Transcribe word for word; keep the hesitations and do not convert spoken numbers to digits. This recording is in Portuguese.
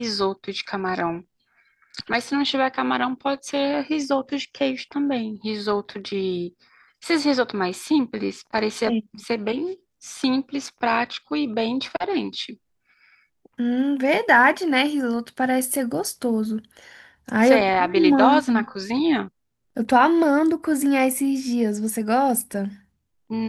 risoto de camarão. Mas se não tiver camarão, pode ser risoto de queijo também. Risoto de... Esses risoto mais simples, parecia Sim. ser bem simples, prático e bem diferente. Hum, verdade, né? Risoto parece ser gostoso. Ai, Você eu tô é habilidosa na amando. cozinha? Eu tô amando cozinhar esses dias. Você gosta?